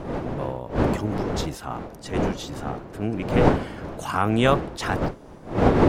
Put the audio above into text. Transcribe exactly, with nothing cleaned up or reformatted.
어, 경북지사, 제주지사 등 이렇게 광역 자